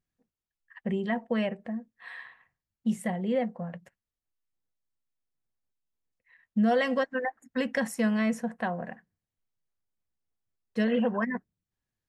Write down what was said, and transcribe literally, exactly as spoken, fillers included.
Abrí la puerta y salí del cuarto. No le encuentro una explicación a eso hasta ahora. Yo dije, bueno,